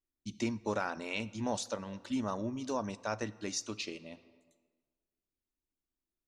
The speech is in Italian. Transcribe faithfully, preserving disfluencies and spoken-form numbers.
I temporanee dimostrano un clima umido a metà del Pleistocene.